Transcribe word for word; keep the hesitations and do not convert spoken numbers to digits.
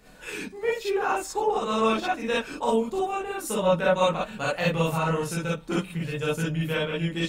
Mit csinálsz? Hol van a rajzsát ide? Autóval nem szabad beparválni. Már ebbe a fáról szerintem tök mindegy az, hogy mi felmegyünk, és